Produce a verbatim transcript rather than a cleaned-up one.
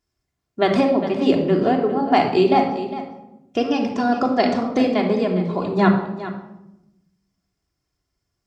Và thêm một cái điểm nữa đúng không bạn? Ý là cái ngành thơ công nghệ thông tin này bây giờ mình hội nhập